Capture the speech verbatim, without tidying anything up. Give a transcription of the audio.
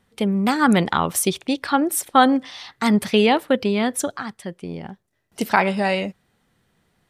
dem Namen auf sich? Wie kommt es von Andrea Fodea zu Atadea? Die Frage höre ich